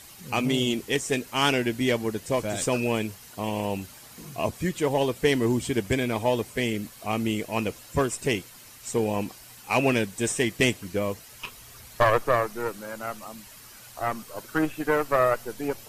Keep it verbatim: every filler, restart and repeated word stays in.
Mm-hmm. I mean, it's an honor to be able to talk Fact. to someone, um, a future Hall of Famer who should have been in the Hall of Fame, I mean, on the first take. So um, I want to just say thank you, dog. Oh, it's all good, man. I'm I'm, I'm appreciative uh, to be a